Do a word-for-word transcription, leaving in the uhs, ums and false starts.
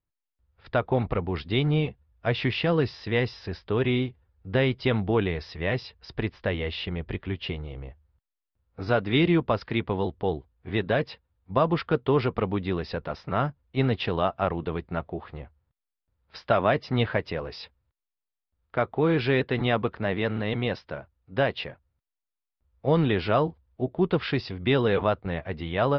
В таком пробуждении ощущалась связь с историей, да и тем более связь с предстоящими приключениями. За дверью поскрипывал пол, видать, бабушка тоже пробудилась ото сна и начала орудовать на кухне. Вставать не хотелось. Какое же это необыкновенное место, дача. Он лежал, укутавшись в белое ватное одеяло,